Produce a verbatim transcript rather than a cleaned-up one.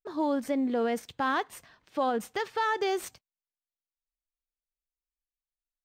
holes in lowest parts falls the farthest.